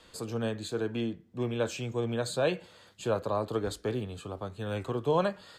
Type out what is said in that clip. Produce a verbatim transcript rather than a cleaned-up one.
Stagione di Serie B duemilacinque duemilasei, c'era tra l'altro Gasperini sulla panchina del Crotone,